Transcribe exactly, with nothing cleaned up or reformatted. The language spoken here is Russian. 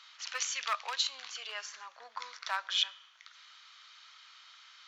Спасибо, очень интересно. Google также.